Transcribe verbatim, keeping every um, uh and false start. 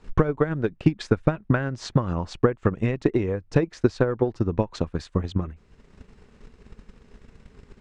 program that keeps the fat man's smile spread from ear to ear takes the Cerebral to the box office for his money.